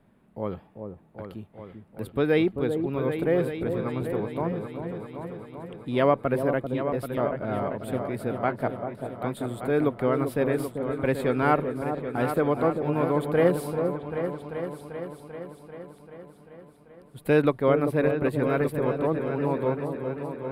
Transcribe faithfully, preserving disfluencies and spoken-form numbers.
Hola, hola, aquí. Hola, después de ahí, pues uno, dos, tres, presionamos este botón y ya va a aparecer aquí esta uh, opción que dice Backup. Entonces ustedes lo que van a hacer es presionar a este botón, uno, dos, tres. Ustedes lo que van a hacer es presionar este botón, uno, dos,